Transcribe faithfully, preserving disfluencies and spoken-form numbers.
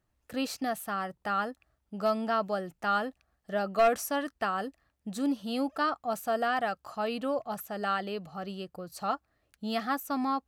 कृष्णसार ताल, गङ्गाबल ताल र गड्सर ताल, जुन हिउँका असला र खैरो असलाले भरिएको छ, यहाँसम्म